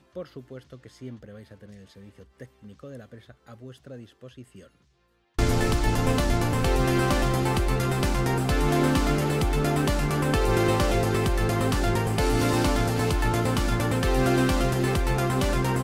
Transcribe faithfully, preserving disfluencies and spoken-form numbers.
Por supuesto que siempre vais a tener el servicio técnico de la presa a vuestra disposición.